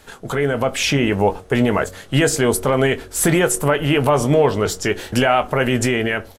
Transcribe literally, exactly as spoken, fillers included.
Украина вообще его принимать. Если у страны средства и возможности для проведения